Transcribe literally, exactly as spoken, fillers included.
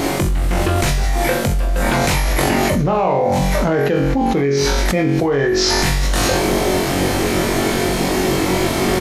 Now I can put this in place.